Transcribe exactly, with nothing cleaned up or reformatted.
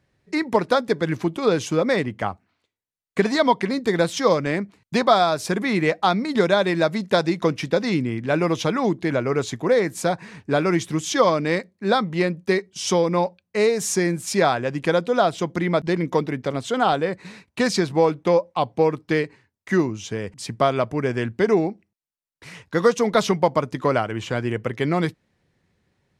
importante per il futuro del Sud America. Crediamo che l'integrazione debba servire a migliorare la vita dei concittadini, la loro salute, la loro sicurezza, la loro istruzione, l'ambiente sono essenziali, ha dichiarato Lasso prima dell'incontro internazionale che si è svolto a porte chiuse. Si parla pure del Perù, che questo è un caso un po' particolare, bisogna dire, perché non è